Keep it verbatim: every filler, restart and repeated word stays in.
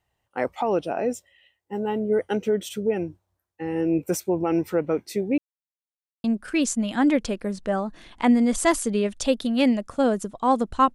I apologize, and then you're entered to win. And this will run for about two weeks. Increase in the undertaker's bill and the necessity of taking in the clothes of all the paupers.